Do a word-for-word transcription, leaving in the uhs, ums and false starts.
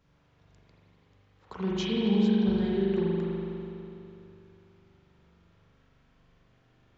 включи музыку на ютуб